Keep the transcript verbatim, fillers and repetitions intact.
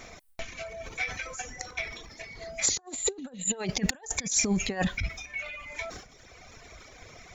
Спасибо, Джой, ты просто супер.